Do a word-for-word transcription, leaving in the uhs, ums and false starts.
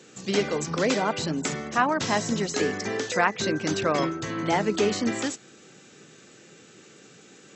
Vehicle's great options: power passenger seat, traction control, navigation system.